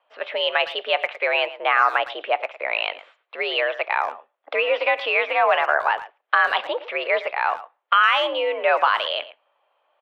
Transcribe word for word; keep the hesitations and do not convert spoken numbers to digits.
between my T P F experience now and my T P F experience three years ago. Three years ago, two years ago, whenever it was. Um, I think three years ago. I knew nobody